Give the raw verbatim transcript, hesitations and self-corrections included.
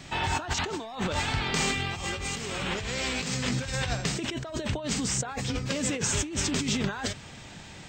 Tática nova. E que tal depois do saque, exercício de ginástica?